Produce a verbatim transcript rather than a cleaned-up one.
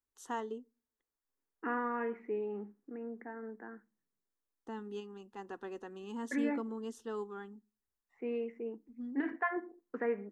Sally Ay, sí, me encanta. también me encanta porque también es Pero así ya- como un slow burn. sí, sí. Ujú. No es tan, o sea,